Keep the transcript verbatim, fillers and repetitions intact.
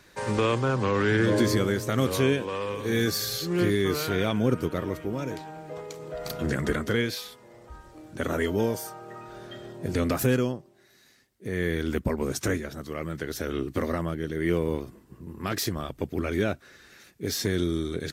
La noticia de esta noche es que se ha muerto Carlos Pumares, el de Antena tres, de Radio Voz, el de Onda Cero, el de Polvo de Estrellas, naturalmente, que es el programa que le dio máxima popularidad. Es el... Es